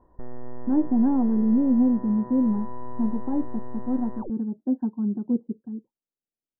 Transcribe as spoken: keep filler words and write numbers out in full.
Naise näol oli nii helge, nii silmas, nagu paistaks ta korraga tervet pesakonda kutsikaid.